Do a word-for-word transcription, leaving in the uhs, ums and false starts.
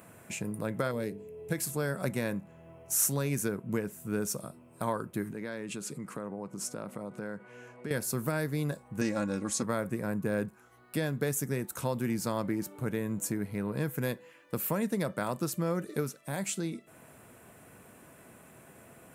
Like, by the way, Pixelflare, again, slays it with this uh, art, dude. The guy is just incredible with the stuff out there. But yeah, Surviving the Undead, or Survive the Undead. Again, basically, it's Call of Duty Zombies put into Halo Infinite. The funny thing about this mode, it was actually